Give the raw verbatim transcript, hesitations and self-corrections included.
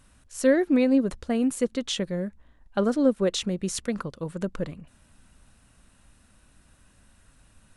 Serve merely with plain sifted sugar, a little of which may be sprinkled over the pudding.